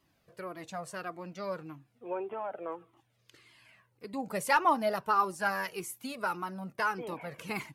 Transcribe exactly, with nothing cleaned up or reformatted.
Ciao Sara, buongiorno. Buongiorno. Dunque, siamo nella pausa estiva, ma non tanto sì. perché